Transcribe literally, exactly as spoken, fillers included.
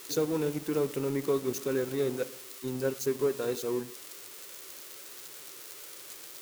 Ezagun egitura autonomikoak Euskal Herria indartzeko eta ez ahultzeko.